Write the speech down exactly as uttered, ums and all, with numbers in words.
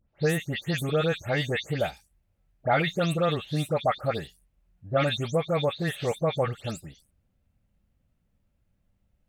ସେ କିଛି ଦୂରରେ ଥାଇ ଦେଖିଲା କାଳିଚନ୍ଦ୍ର ଋଷିଙ୍କ ପାଖରେ ଜଣେ ଯୁବକ ବସି ଶ୍ଲୋକ ପଢୁଛନ୍ତି।